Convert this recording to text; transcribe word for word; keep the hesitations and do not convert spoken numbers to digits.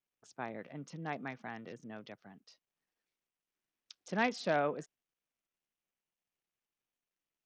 expired. And tonight, my friend, is no different. Tonight's show is